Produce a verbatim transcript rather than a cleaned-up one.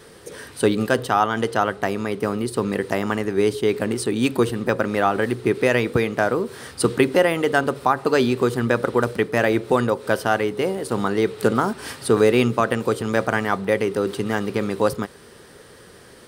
So ఇంకా చాలా అంటే చాలా టైం అయితే ఉంది. సో మీరు టైం అనేది వేస్ట్ చేయకండి. సో ఈ క్వశ్చన్ పేపర్ మీరు ఆల్రెడీ ప్రిపేర్ అయిపోయి ఉంటారు. సో ప్రిపేర్ అయ్యండి, దాంతో పాటుగా ఈ క్వశ్చన్ పేపర్ కూడా ప్రిపేర్ అయిపోండి ఒక్కసారి అయితే. సో మళ్ళీ చెప్తున్నా, so very important question paper అనే అప్డేట్ అయితే వచ్చింది, అందుకే మీకోసం